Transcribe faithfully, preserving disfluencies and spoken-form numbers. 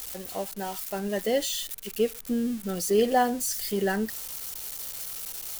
dann auch nach Bangladesch, Ägypten, Neuseeland, Sri Lanka